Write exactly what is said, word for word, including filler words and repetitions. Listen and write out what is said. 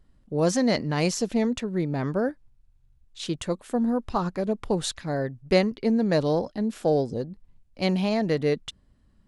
Wasn't it nice of him to remember? She took from her pocket a postcard, bent in the middle and folded, and handed it